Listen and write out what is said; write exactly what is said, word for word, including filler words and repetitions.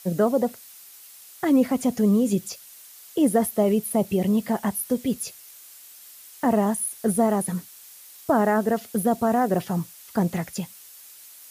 доводов. Они хотят унизить и заставить соперника отступить. Раз за разом. Параграф за параграфом в контракте.